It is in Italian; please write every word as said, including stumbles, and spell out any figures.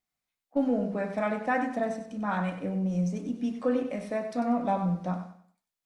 Comunque, fra l'età di tre settimane e un mese i piccoli effettuano la muta.